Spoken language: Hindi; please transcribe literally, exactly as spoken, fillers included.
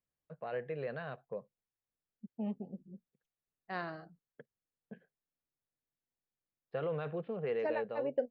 पार्टी लेना है आपको। हाँ। चलो मैं पूछूं फिर एक चलो, अभी तो।